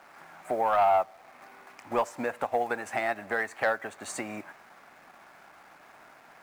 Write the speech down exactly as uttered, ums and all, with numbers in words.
for uh, Will Smith to hold in his hand and various characters to see